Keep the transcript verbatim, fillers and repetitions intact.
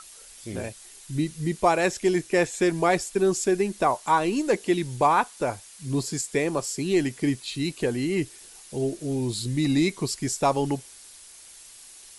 Né? Me, me parece que ele quer ser mais transcendental. Ainda que ele bata no sistema, assim, ele critique ali o, os milicos que estavam no